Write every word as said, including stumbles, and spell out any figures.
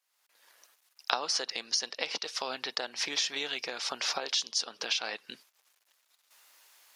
Außerdem sind echte Freunde dann viel schwieriger von falschen zu unterscheiden.